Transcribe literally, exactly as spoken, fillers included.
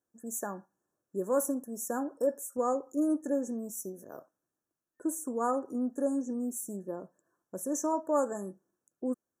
intuição. E a vossa intuição é pessoal e intransmissível. Pessoal e intransmissível. Vocês só podem